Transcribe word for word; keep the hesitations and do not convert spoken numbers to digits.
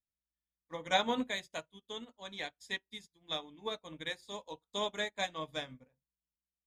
Programon kaj statuton oni akceptis dum la unua kongreso oktobre kaj novembre.